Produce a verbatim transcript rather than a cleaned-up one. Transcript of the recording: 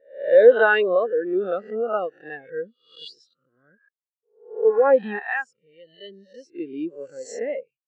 Her dying mother knew nothing about the matter, persisted Mark. Well, why do you ask me and then disbelieve what I say?